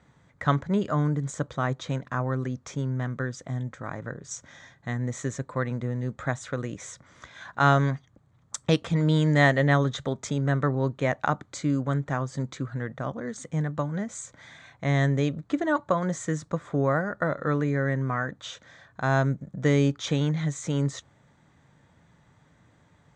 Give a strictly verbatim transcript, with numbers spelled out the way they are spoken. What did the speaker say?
company-owned and supply chain hourly team members and drivers. And this is according to a new press release. Um, it can mean that an eligible team member will get up to one thousand two hundred dollars in a bonus. And they've given out bonuses before, or earlier in March. Um, the chain has seen